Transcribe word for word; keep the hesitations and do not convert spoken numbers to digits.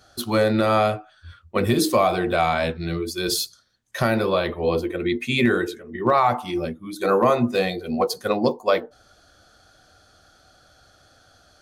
when uh, when his father died, and it was this kind of like, well, is it going to be Peter? Is it going to be Rocky? Like, who's going to run things, and what's it going to look like?